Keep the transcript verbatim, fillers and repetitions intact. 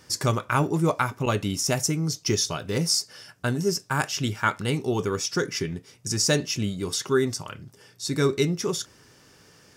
is come out of your Apple I D settings just like this, and this is actually happening, or the restriction is essentially your screen time. So go into your